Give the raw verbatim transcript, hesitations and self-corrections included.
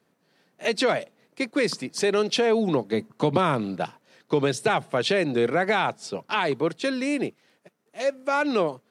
E cioè che questi, se non c'è uno che comanda come sta facendo il ragazzo ai porcellini, e vanno